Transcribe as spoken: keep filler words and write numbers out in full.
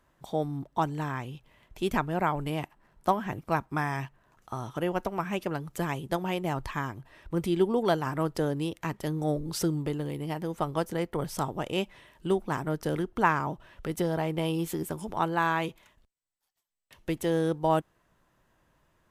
คมออนไลน์ที่ทำให้เราเนี่ยต้องหันกลับมาเอ่อเขาเรียกว่าต้องมาให้กำลังใจต้องมาให้แนวทางบางทีลูกๆหลานๆเราเจอนี่อาจจะงงซึมไปเลยนะคะท่านผู้ฟังก็จะได้ตรวจสอบว่าเอ๊ะลูกหลานเราเจอหรือเปล่าไปเจออะไรในสื่อสังคมออนไลน์ไปเจอบอ